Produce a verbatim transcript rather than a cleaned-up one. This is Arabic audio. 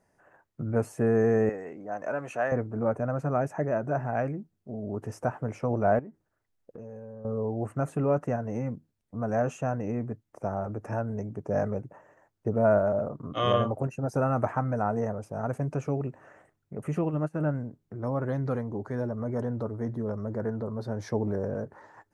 بس آه، يعني انا مش عارف دلوقتي، انا مثلا لو عايز حاجه ادائها عالي وتستحمل شغل عالي، آه، وفي نفس الوقت يعني ايه، ملهاش يعني ايه بتع... بتهنج بتعمل، تبقى يعني ما اه. اكونش مثلا انا بحمل عليها مثلا، عارف انت شغل، في شغل مثلا اللي هو الريندرنج وكده، لما اجي ريندر فيديو، لما اجي ريندر مثلا شغل